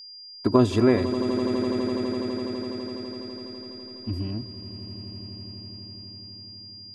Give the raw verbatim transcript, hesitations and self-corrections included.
Tu gosta de ler? Uhum.